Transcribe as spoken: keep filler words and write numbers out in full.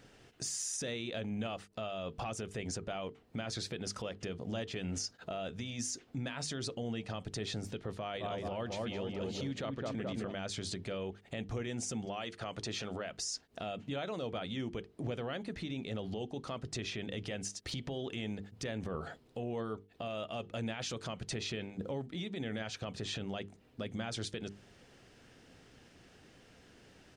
say enough uh, positive things about Masters Fitness Collective Legends. Uh, these Masters-only competitions that provide wow, a large, large field, field, a huge, huge opportunity, opportunity for Masters to go and put in some live competition reps. Uh, you know, I don't know about you, but whether I'm competing in a local competition against people in Denver or uh, a, a national competition or even international competition like like Masters Fitness